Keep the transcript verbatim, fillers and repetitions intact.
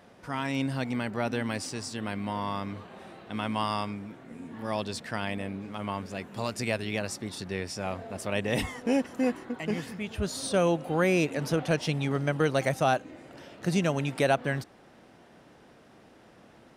Crying, hugging my brother, my sister, my mom, and my mom, we're all just crying, and my mom's like, pull it together, you got a speech to do, so that's what I did. And your speech was so great and so touching. You remember, like, I thought, because, you know, when you get up there and